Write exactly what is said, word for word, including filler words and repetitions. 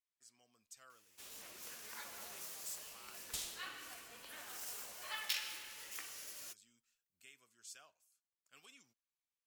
momentarily. Because you gave of yourself. And when you